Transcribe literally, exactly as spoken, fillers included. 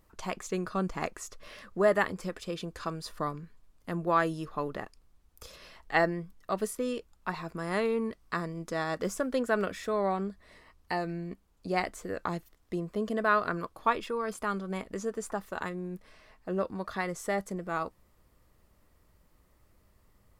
text in context, where that interpretation comes from and why you hold it. Um, obviously, I have my own, and uh, there's some things I'm not sure on um, yet that I've been thinking about. I'm not quite sure where I stand on it. There's other stuff that I'm a lot more kind of certain about.